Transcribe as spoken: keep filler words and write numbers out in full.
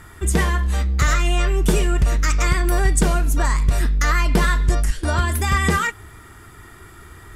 Tough, I am cute, I am adorbs, but I got the claws that are